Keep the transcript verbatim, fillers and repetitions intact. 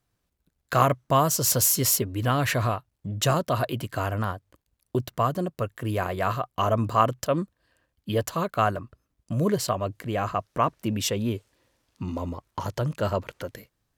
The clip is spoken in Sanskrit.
कार्पाससस्यस्य विनाशः जातः इति कारणात् उत्पादनप्रक्रियायाः आरम्भार्थं यथाकालं मूलसामग्र्याः प्राप्तिविषये मम आतङ्कः वर्तते।